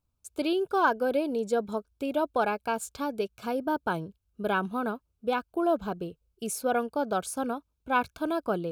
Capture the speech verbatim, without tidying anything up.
ସ୍ତ୍ରୀଙ୍କ ଆଗରେ ନିଜ ଭକ୍ତିର ପରାକାଷ୍ଠା ଦେଖାଇବା ପାଇଁ ବ୍ରାହ୍ମଣ ବ୍ୟାକୁଳ ଭାବେ ଈଶ୍ୱରଙ୍କ ଦର୍ଶନ ପ୍ରାର୍ଥନା କଲେ ।